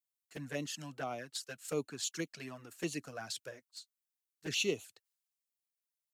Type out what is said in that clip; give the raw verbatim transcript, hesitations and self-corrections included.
conventional diets that focus strictly on the physical aspects, the shift.